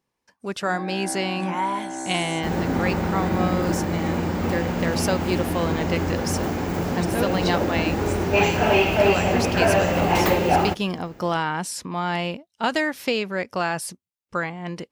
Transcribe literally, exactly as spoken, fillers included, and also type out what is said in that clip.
which are amazing. Yes. And the great promos, and they're they're so beautiful and addictive. So I'm filling up my, my collector's case with those. Speaking of glass, my other favorite glass brand